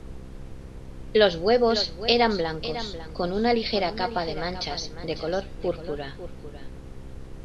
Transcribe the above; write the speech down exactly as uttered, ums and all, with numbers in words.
Los huevos eran blancos, con una ligera capa de manchas de color púrpura.